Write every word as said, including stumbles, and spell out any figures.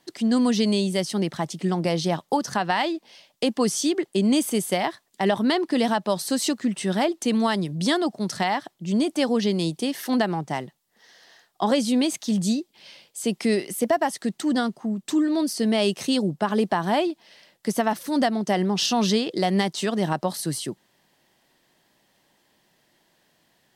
qu'une homogénéisation des pratiques langagières au travail est possible et nécessaire, alors même que les rapports socioculturels témoignent bien au contraire d'une hétérogénéité fondamentale. En résumé, ce qu'il dit, c'est que c'est pas parce que tout d'un coup, tout le monde se met à écrire ou parler pareil que ça va fondamentalement changer la nature des rapports sociaux.